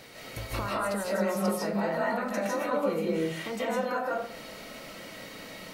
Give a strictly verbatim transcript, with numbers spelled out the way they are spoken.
Hi, it's Joanna. Nice to come with you and to talk